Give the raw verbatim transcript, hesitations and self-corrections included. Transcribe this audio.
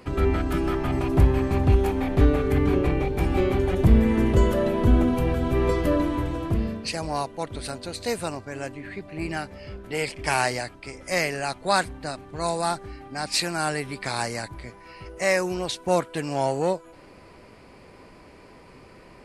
Siamo a Porto Santo Stefano per la disciplina del kayak, è la quarta prova nazionale di kayak, è uno sport nuovo.